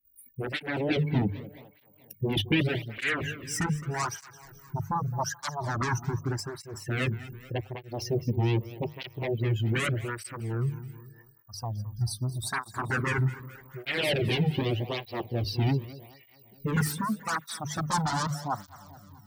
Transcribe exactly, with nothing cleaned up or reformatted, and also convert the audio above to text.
Eu que as coisas de Deus, sempre nós, conforme buscamos a Deus com o coração sincero, procuramos a santidade, procuramos ajudar os nossos irmãos, ou seja, o seu verdadeiro meio ardente e ajudar a atração, isso pode suscitar uma ação.